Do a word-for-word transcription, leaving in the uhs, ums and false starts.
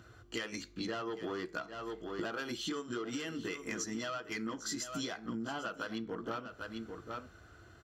que al inspirado poeta. La religión de Oriente enseñaba que no existía nada tan importante, tan importante